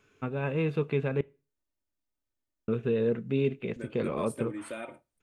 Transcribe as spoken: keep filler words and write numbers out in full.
haga eso, que sale no sé, hervir, que esto y De, que de lo otro. pasteurizar.